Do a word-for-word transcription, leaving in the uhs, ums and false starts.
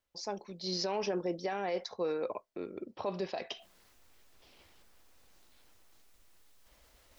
cinq ou dix ans, j'aimerais bien être euh, euh, prof de fac.